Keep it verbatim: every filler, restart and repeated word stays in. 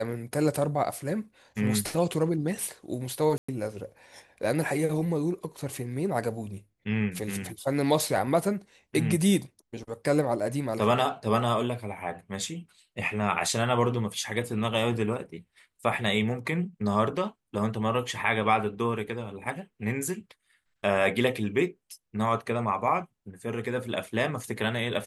من ثلاث اربع افلام في امم. مستوى تراب الماس ومستوى الفيل الازرق، لان الحقيقه هم دول اكتر فيلمين عجبوني امم. في الف- في امم. الفن المصري عامه، امم. الجديد، مش بتكلم على القديم على طب فكره. انا طب انا هقول لك على حاجه، ماشي؟ احنا عشان انا برضو ما فيش حاجات في دماغي قوي دلوقتي، فاحنا ايه، ممكن النهارده لو انت ما وراكش حاجه بعد الظهر كده ولا حاجه ننزل، آه، اجي لك البيت، نقعد كده مع بعض نفر كده في الافلام، افتكر انا ايه الافلام